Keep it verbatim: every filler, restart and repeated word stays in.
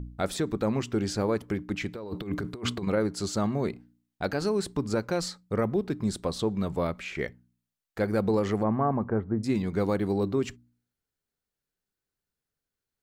А все потому, что рисовать предпочитала только то, что нравится самой. Оказалось, под заказ работать не способна вообще. Когда была жива мама, каждый день уговаривала дочь